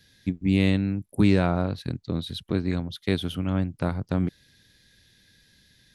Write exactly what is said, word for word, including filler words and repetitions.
bien cuidadas, entonces pues digamos que eso es una ventaja también.